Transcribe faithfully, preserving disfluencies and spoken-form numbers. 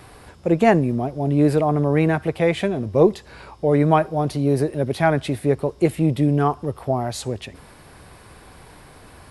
But again, you might want to use it on a marine application in a boat, or you might want to use it in a battalion chief vehicle if you do not require switching.